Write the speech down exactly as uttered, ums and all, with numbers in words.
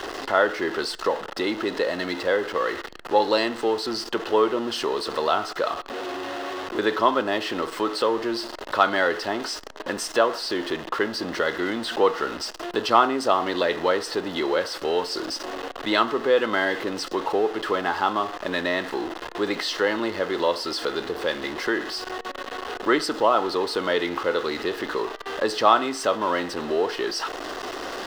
Paratroopers dropped deep into enemy territory, while land forces deployed on the shores of Alaska. With a combination of foot soldiers, Chimera tanks, and stealth-suited Crimson Dragoon squadrons, the Chinese army laid waste to the U S forces. The unprepared Americans were caught between a hammer and an anvil, with extremely heavy losses for the defending troops. Resupply was also made incredibly difficult, as Chinese submarines and warships